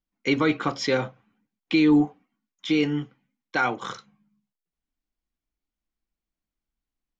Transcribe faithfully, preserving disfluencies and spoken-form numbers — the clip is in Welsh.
ei foicotio, giw, gin, dawch.